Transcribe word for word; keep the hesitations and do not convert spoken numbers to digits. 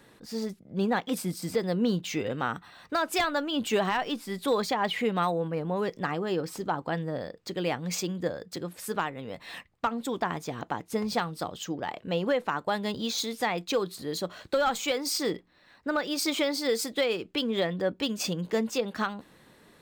这是民党一直执政的秘诀嘛？那这样的秘诀还要一直做下去吗？我们有没有哪一位有司法官的这个良心的这个司法人员帮助大家把真相找出来？每一位法官跟医师在就职的时候都要宣誓，那么医师宣誓是对病人的病情跟健康